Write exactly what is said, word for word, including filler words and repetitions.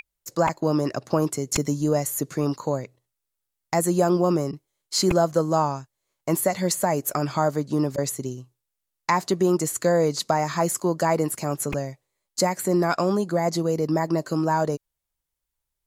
Black woman appointed to the U S Supreme Court. As a young woman, she loved the law and set her sights on Harvard University. After being discouraged by a high school guidance counselor, Jackson not only graduated magna cum laude